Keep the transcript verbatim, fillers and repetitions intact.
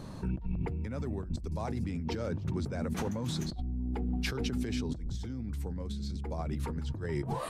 In other words, the body being judged was that of Formosus. Church officials exhumed Formosus's body from its grave